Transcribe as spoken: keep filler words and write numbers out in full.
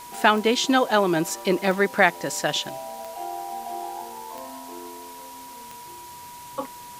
Foundational elements in every practice session.